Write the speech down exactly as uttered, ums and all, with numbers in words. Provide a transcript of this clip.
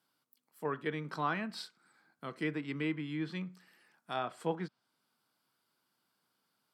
for getting clients, okay, that you may be using. Uh, focus